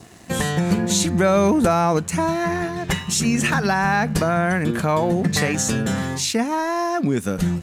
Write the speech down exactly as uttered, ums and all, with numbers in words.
She rolls all the time. She's hot like burning coal, chasing shine with a